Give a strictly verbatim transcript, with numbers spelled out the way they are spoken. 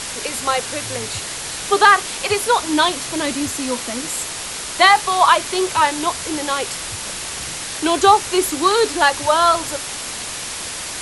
is my privilege. For that, it is not night when I do see your face. Therefore I think I am not in the night, nor doth this wood like whirls of